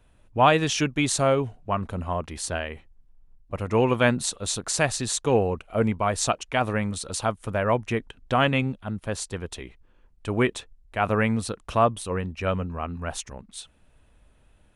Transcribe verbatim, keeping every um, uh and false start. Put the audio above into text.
Why this should be so, one can hardly say. But at all events, a success is scored only by such gatherings as have for their object dining and festivity, to wit, gatherings at clubs or in German-run restaurants.